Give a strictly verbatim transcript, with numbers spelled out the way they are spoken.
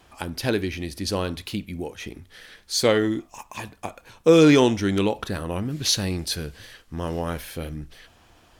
and television is designed to keep you watching. So I, I, early on during the lockdown, I remember saying to my wife, um,